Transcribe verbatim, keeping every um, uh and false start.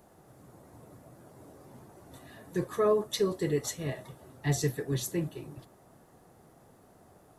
The crow tilted its head, as if it was thinking.